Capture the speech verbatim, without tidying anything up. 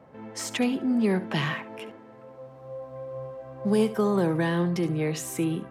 Straighten your back. Wiggle around in your seat.